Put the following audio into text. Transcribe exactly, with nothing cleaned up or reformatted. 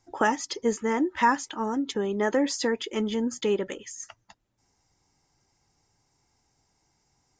The request is then passed on to another search engine's database.